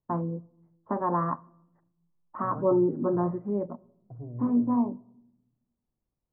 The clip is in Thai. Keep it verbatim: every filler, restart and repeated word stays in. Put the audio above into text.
ไปสักการะพระบนดอยสุเทพบนดอยสุเทพอ่ะโอ้โหใช่ใช่